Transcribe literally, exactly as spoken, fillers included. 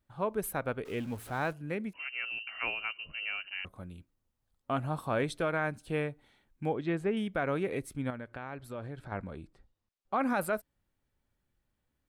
ها به سبب علم و فضل نمی کنیم. آنها خواهش دارند که معجزه‌ای برای اطمینان قلب ظاهر فرمایید. آن حضرت